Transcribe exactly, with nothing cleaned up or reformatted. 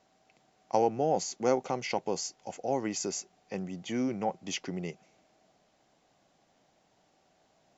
our malls welcome shoppers of all races and we do not discriminate